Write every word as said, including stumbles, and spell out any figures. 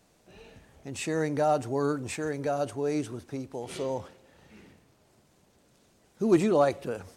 and sharing God's Word and sharing God's ways with people. So who would you like to